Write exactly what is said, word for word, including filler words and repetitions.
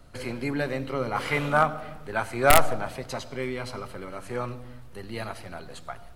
Imprescindible dentro de la agenda de la ciudad en las fechas previas a la celebración del Día Nacional de España.